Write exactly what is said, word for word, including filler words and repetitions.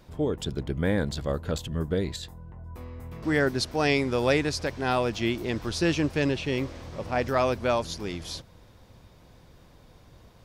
port to the demands of our customer base. We are displaying the latest technology in precision finishing of hydraulic valve sleeves.